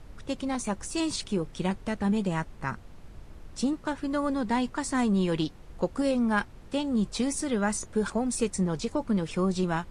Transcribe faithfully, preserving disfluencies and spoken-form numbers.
的な作戦指揮を嫌ったためであった。鎮火不能の大火災により、黒煙が天に中するワスプ本節の時刻の表示は